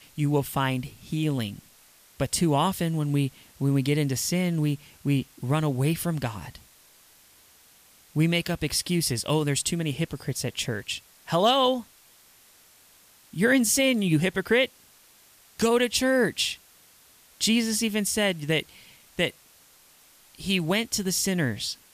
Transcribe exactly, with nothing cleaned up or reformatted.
you will find healing. But too often when we when we get into sin, we, we run away from God. We make up excuses. Oh, there's too many hypocrites at church. Hello? You're in sin, you hypocrite. Go to church. Jesus even said that that he went to the sinners